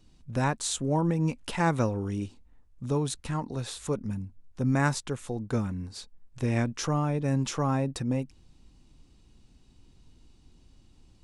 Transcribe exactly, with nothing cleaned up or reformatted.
That swarming cavalry, those countless footmen, the masterful guns, they had tried and tried to make